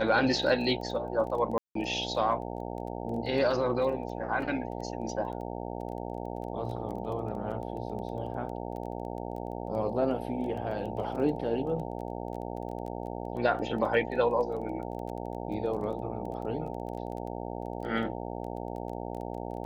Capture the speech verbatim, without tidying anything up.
يبقى عندي سؤال ليك، سؤال يعتبر برضه مش صعب. ايه اصغر دولة في العالم من حيث المساحة؟ أصغر دولة من حيث المساحة وضعنا في البحرين تقريبا. لا مش البحرين، في دولة اصغر منها. في دولة أصغر من البحرين. امم